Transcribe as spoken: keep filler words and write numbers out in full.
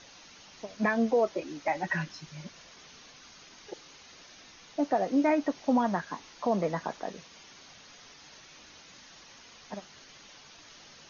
何号店みたいな感じで。だから意外と混まなかった、混んでなかったです。